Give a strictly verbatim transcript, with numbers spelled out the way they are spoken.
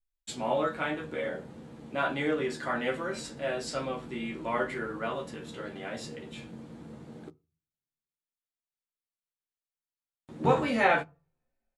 Smaller kind of bear, not nearly as carnivorous as some of the larger relatives during the Ice Age. What we have